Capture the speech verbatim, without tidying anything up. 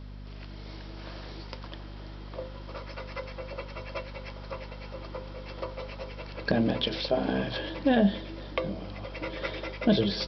Got a match of five. Eh, oh well. Might as well just